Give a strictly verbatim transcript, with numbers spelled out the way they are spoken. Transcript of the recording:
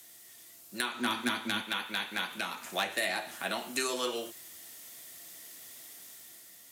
knock, knock, knock, knock, knock, knock, knock, knock, like that. I don't do a little